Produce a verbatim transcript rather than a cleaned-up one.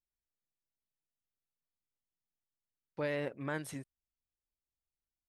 Pues, man, sin-